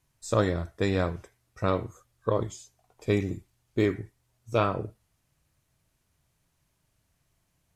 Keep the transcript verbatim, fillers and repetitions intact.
soia, deuawd, prawf, roes, teulu, byw, ddaw